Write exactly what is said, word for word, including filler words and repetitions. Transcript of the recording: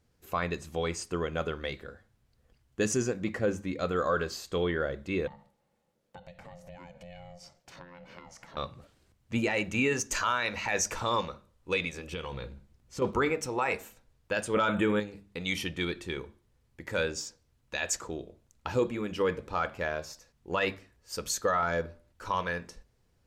find its voice through another maker. This isn't because the other artist stole your idea. Because the idea's time has come. The idea's time has come, ladies and gentlemen. So bring it to life. That's what I'm doing, and you should do it too, because that's cool. I hope you enjoyed the podcast. Like, subscribe, comment.